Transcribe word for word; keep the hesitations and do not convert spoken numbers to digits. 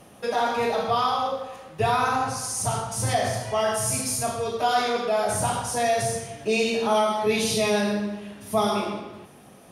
Talking about the success. Part six na po tayo, the success in our Christian family.